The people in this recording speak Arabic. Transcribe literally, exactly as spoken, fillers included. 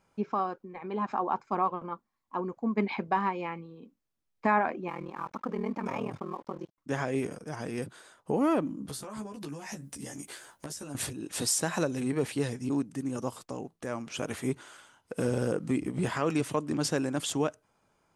لطيفة نعملها في أوقات فراغنا أو نكون بنحبها يعني. تعرف يعني أعتقد إن أنت معايا اه في النقطة دي. دي حقيقة دي حقيقة. هو بصراحة برضو الواحد يعني مثلا في ال- في السحلة اللي بيبقى فيها دي والدنيا ضغطة وبتاع ومش عارف ايه، آه بي- بيحاول يفضي مثلا لنفسه وقت